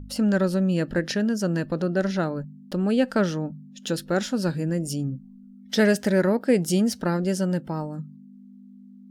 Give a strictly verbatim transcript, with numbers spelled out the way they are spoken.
зовсім не розуміє причини занепаду держави, тому я кажу, що спершу загине Дзінь. Через три роки Дзінь справді занепала.